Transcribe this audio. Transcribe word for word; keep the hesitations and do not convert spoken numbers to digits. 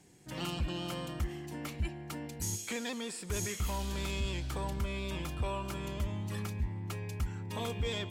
Mm-hmm. Can you miss baby? Call me, call me, call me. Oh baby.